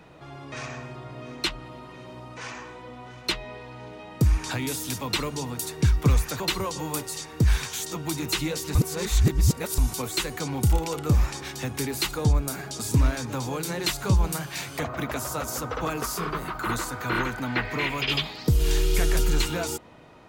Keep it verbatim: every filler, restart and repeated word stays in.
А если попробовать, просто попробовать, что будет, если слышали беседом по всякому поводу? Это рискованно, знаю, довольно рискованно, как прикасаться пальцами к высоковольтному проводу, как отрезвляться.